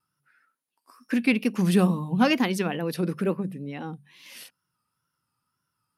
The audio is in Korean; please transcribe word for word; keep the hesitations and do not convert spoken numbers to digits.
그 그렇게 이렇게 구부정하게 다니지 말라고 저도 그러거든요.